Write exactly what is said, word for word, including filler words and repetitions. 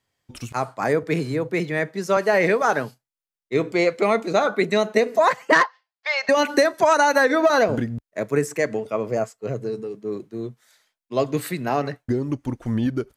Outros... Rapaz, eu perdi, eu perdi um episódio aí, viu, Barão? Eu perdi um episódio, eu perdi uma temporada. Perdi uma temporada aí, viu, Barão? Brigando. É por isso que é bom, acaba ver as coisas do, do, do, do... logo do final, né? Brigando por comida.